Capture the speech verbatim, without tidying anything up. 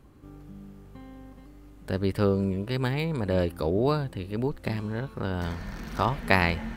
Tại vì thường những cái máy mà đời cũ á, thì cái bootcamp nó rất là khó cài.